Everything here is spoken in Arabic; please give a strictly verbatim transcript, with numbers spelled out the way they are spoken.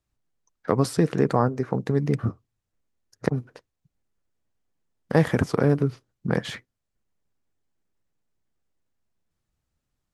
فبصيت لقيته عندي فقمت مديله. كمل. آخر سؤال. ماشي.